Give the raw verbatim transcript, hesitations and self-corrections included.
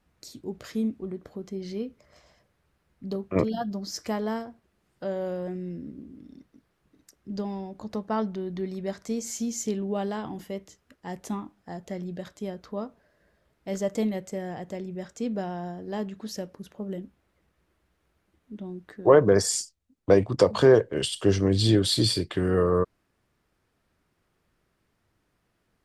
qui opprime au lieu de protéger. Donc Ah, là, dans ce cas-là, euh, dans, quand on parle de, de liberté, si ces lois-là, en fait, atteignent à ta liberté à toi, elles atteignent à ta, à ta liberté, bah là, du coup, ça pose problème. Donc, euh, ouais, ben, c- bah écoute, après, euh, ce que je me dis aussi, c'est que euh,